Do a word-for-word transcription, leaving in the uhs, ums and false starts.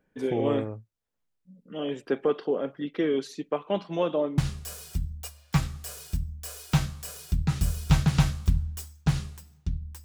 De, Trop, ouais. euh, Non, ils étaient pas trop impliqués aussi. Par contre, moi, dans le